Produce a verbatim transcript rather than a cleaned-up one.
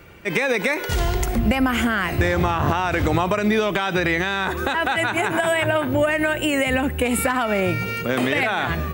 ¿De qué? ¿De qué? De majar. De majar, como ha aprendido Katherine. ¿Ah? Aprendiendo de los buenos y de los que saben. Pues mira.